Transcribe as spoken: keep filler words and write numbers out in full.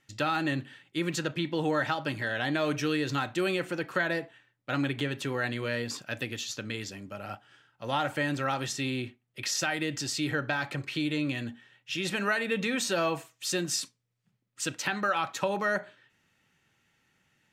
done, and even to the people who are helping her. And I know Julia's not doing it for the credit, but I'm going to give it to her anyways. I think it's just amazing. But uh, a lot of fans are obviously excited to see her back competing, and she's been ready to do so since September, October.